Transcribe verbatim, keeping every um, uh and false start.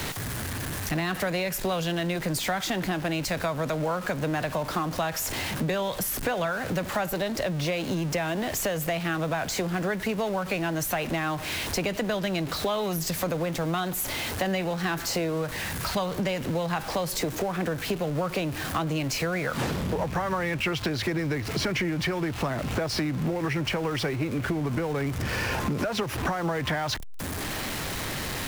And after the explosion, a new construction company took over the work of the medical complex. Bill Spiller, the president of J E. Dunn, says they have about two hundred people working on the site now to get the building enclosed for the winter months. Then they will have to close. They will have close to four hundred people working on the interior. Our primary interest is getting the central utility plant. That's the boilers and chillers that heat and cool the building. That's our primary task.